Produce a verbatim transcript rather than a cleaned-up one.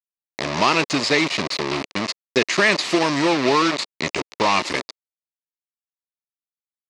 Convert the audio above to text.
and monetization solutions that transform your words into profit.